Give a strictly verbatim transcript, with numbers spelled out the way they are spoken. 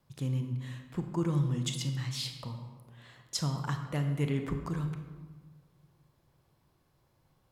에게는 부끄러움을 주지 마시고 저 악당들을 부끄럽